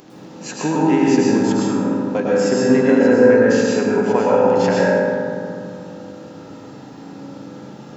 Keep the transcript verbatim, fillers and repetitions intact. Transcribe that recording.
School is a good school, but simply doesn't match the profile of the child.